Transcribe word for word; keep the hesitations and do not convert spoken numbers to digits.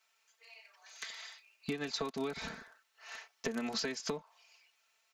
Y en el software tenemos esto,